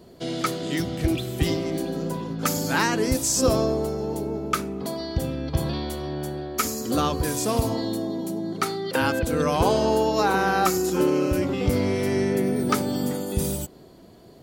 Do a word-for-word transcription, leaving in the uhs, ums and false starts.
You can feel that it's so. Love is all, after all, after